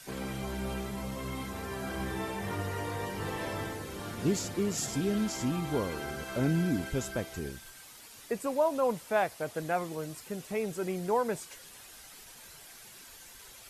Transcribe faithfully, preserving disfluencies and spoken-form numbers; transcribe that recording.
This is C N C World, a new perspective. It's a well-known fact that the Netherlands contains an enormous